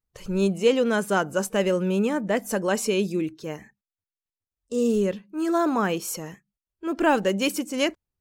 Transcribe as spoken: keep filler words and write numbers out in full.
Неделю назад заставил меня дать согласие Юльке. «Ир, не ломайся. Ну правда, десять лет